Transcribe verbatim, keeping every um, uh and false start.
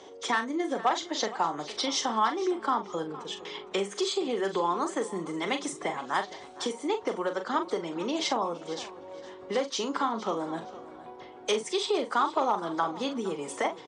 Kendinizle baş başa kalmak için şahane bir kamp alanıdır. Eskişehir'de doğanın sesini dinlemek isteyenler kesinlikle burada kamp deneyimini yaşamalıdır. Laçin Kamp Alanı. Eskişehir kamp alanlarından bir diğeri ise